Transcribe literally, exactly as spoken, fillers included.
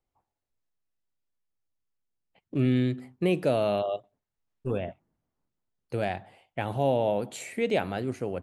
嗯，那个，对对，然后缺点嘛，就是我